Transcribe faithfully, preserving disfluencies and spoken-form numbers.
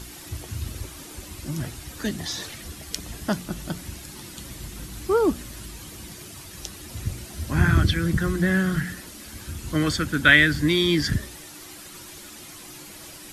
Oh my goodness. Woo! Wow, it's really coming down. Almost up to Diane's knees.